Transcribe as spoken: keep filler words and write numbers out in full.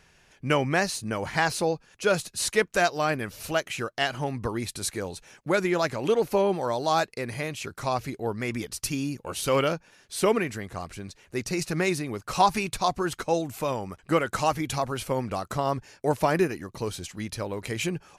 No mess, no hassle. Just skip that line and flex your at-home barista skills. Whether you like a little foam or a lot, enhance your coffee, or maybe it's tea or soda. So many drink options. They taste amazing with Coffee Toppers Cold Foam. Go to coffee toppers foam dot com or find it at your closest retail location